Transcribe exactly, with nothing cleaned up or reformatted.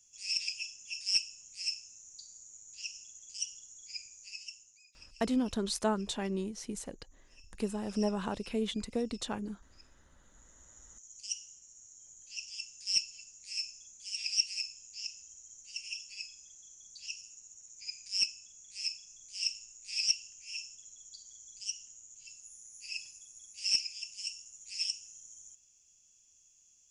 I do not understand Chinese, he said, because I have never had occasion to go to China.